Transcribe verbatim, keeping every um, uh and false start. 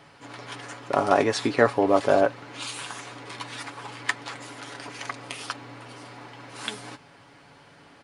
uh, I guess be careful about that.